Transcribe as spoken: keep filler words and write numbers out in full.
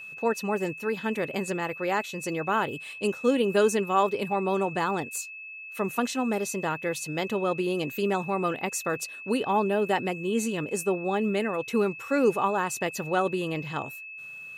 supports more than three hundred enzymatic reactions in your body, including those involved in hormonal balance. From functional medicine doctors to mental well-being and female hormone experts, we all know that magnesium is the one mineral to improve all aspects of well-being and health.